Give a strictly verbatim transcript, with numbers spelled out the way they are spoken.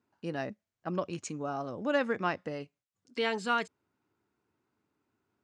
you know, I'm not eating well or whatever it might be. The anxiety.